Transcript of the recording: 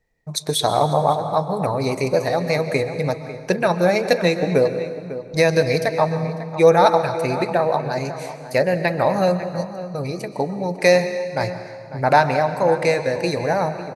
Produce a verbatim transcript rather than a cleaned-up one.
Tôi sợ ông ông ông, ông hướng nội vậy thì có thể ông theo ông kịp, nhưng mà tính ông tôi thấy thích nghi cũng được, nên tôi nghĩ chắc ông vô đó ông học thì biết đâu ông lại trở nên năng nổ hơn. Tôi nghĩ chắc cũng ok này. Mà ba mẹ ông có ok về cái vụ đó không?